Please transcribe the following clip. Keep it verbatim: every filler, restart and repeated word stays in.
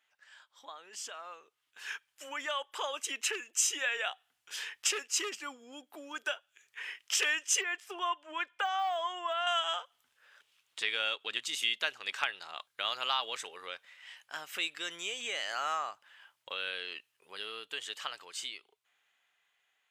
皇上，不要抛弃臣妾呀！臣妾是无辜的，臣妾做不到啊！这个我就继续蛋疼的看着他，然后他拉我手说：“啊，飞哥你也演啊！”我我就顿时叹了口气。